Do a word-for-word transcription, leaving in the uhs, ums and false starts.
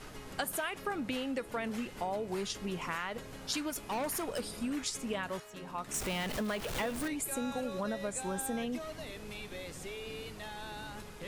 Aside from being the friend we all wish we had, she was also a huge Seattle Seahawks fan, and like every single one of us listening,